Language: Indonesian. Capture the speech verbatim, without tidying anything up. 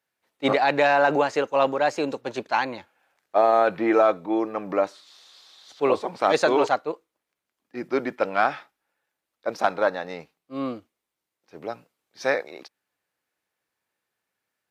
Tidak oh. ada lagu hasil kolaborasi untuk penciptaannya? Uh, di lagu enam belas nol satu itu di tengah kan Sandra nyanyi. Hmm. Saya bilang, saya